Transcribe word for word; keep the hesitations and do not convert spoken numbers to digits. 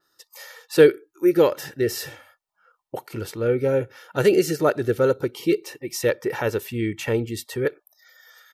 So we got this Oculus logo. I think this is like the developer kit, except it has a few changes to it.